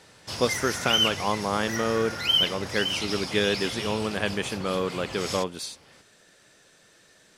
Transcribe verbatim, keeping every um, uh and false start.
Plus first time like online mode, like all the characters were really good. It was the only one that had mission mode. Like there was all just